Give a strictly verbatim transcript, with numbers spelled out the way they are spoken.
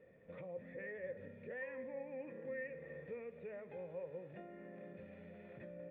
Cuphead gambles with the devil.